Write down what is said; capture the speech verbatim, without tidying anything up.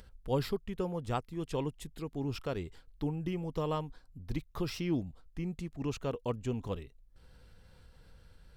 পঁয়ষট্টিতম জাতীয় চলচ্চিত্র পুরস্কারে তোন্ডিমুতালাম দ্রীক্ষশিয়ুম তিনটি পুরস্কার অর্জন করে।